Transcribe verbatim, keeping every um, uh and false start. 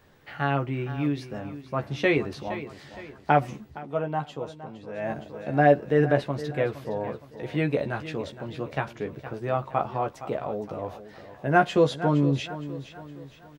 how do you use them? Well, I can show you this one. I've, I've got a natural sponge there, and they're, they're the best ones to go for. If you get a natural sponge, look after it, because they are quite hard to get hold of. A natural sponge